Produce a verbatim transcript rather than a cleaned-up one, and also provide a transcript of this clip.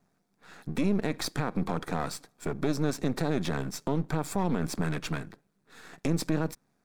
dem Expertenpodcast für Business Intelligence und Performance Management. Inspiration